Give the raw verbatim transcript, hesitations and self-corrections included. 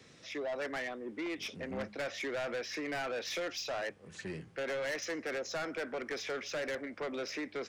ciudad de Miami Beach, uh-huh. en nuestra ciudad vecina de Surfside. Sí. Pero es interesante porque Surfside es un pueblecito